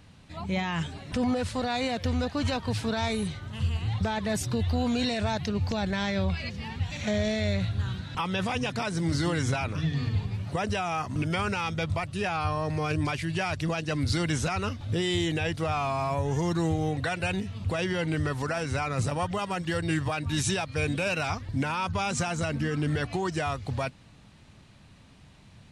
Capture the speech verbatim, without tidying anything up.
Yeah, tumefurahia, tumekuja kufurahi baada ya siku kuu ile raha tulikuwa nayo. Eh, amefanya kazi mzuri sana. Kwanza nimeona amepatia Mashujaa kiwanja mzuri sana. Hii inaitwa Uhuru Gardens. Kwa hivyo nimefurahi sana sababu hapa ndio nilipandishia bendera na hapa sasa ndio nimekuja kupata